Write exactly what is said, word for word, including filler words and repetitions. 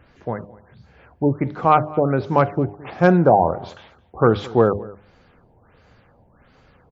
point. We could cost them as much as ten dollars per square